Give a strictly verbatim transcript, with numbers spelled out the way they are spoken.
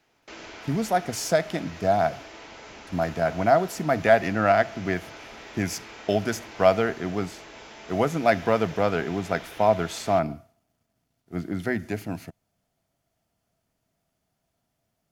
He was like a second dad to my dad. When I would see my dad interact with his oldest brother, it was it wasn't like brother brother. It was like father son. It was it was very different from.